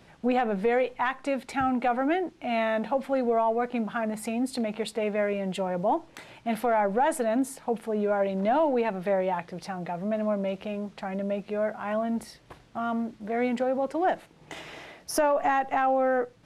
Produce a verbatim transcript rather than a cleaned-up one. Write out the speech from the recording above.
We have a very active town government, and hopefully we're all working behind the scenes to make your stay very enjoyable. And for our residents, hopefully you already know we have a very active town government, and we're making, trying to make your island um, very enjoyable to live. So at our